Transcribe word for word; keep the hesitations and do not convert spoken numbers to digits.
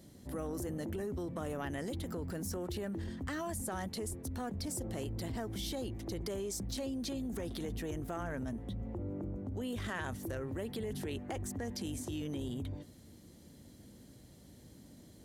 Roles in the Global Bioanalytical Consortium, our scientists participate to help shape today's changing regulatory environment. We have the regulatory expertise you need.